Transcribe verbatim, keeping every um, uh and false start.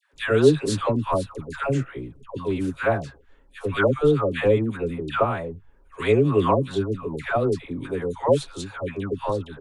There is in some parts of the country a belief that, if lepers are buried when they die, rain will not visit the locality where their corpses have been deposited.